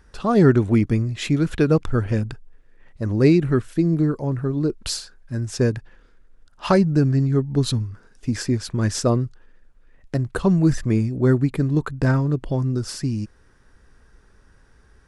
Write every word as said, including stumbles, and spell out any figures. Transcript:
Tired of weeping, she lifted up her head, and laid her finger on her lips, and said, "Hide them in your bosom, Theseus my son, and come with me where we can look down upon the sea."